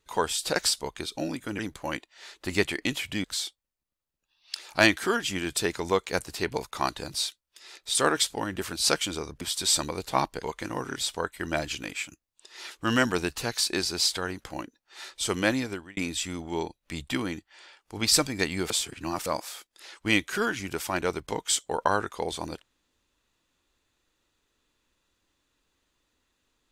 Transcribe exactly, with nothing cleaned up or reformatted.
course textbook is only going to be a point to get your introduced. I encourage you to take a look at the table of contents. Start exploring different sections of the book to some of the topic book in order to spark your imagination. Remember, the text is a starting point, so many of the readings you will be doing will be something that you have researched yourself. We encourage you to find other books or articles on the